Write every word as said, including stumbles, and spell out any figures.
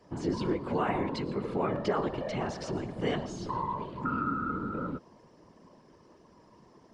is required to perform delicate tasks like this.